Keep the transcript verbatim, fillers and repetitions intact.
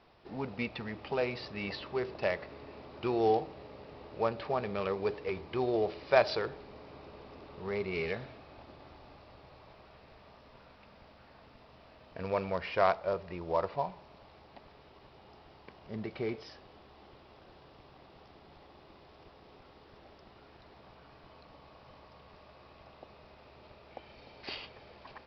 would be to replace the Swiftech dual one twenty millimeter with a dual Fesser radiator. And one more shot of the waterfall. Indicates